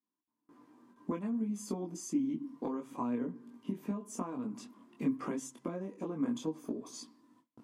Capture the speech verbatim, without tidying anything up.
Whenever he saw the sea or a fire, he felt silent, impressed by the elemental force.